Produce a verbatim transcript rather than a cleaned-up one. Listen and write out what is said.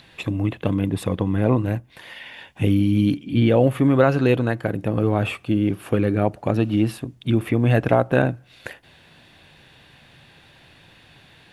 Gosto muito também do Selton Mello, né? E, e é um filme brasileiro, né, cara? Então eu acho que foi legal por causa disso. E o filme retrata